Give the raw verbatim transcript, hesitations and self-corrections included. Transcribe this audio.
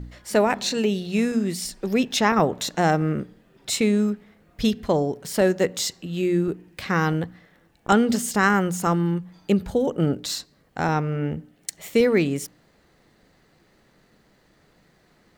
So actually use, reach out um, to people so that you can understand some important um, theories.